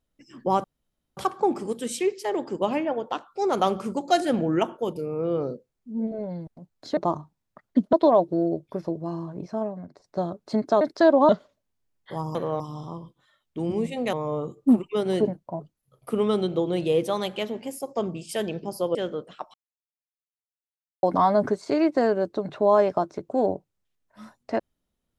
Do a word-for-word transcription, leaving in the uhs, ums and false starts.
와, 탑콘 그것도 실제로 그거 하려고 땄구나. 난 그것까지는 몰랐거든. 음, 실다 하더라고. 그래서 와, 이 사람은 진짜 진짜 실제로 하. 와, 와, 너무 음, 신기하다. 음, 그러면은, 그러니까. 그러면은 너는 예전에 계속 했었던 미션 임파서블도 다 봐- 어, 나는 그 시리즈를 좀 좋아해가지고